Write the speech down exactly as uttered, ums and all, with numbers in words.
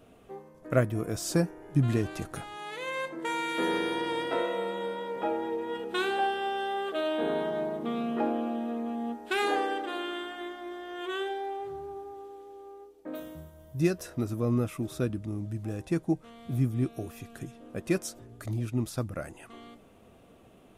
Радиоэссе «Библиотека». Дед называл нашу усадебную библиотеку библиофикой, отец – книжным собранием.